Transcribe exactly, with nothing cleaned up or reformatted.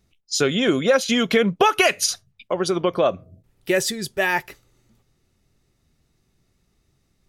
So you, yes, you can book it over to the book club. Guess who's back?